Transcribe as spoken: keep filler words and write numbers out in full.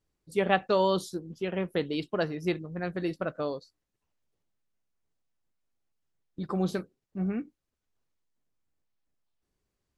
Un cierre a todos, un cierre feliz, por así decirlo, un final feliz para todos. Y como usted, ujú.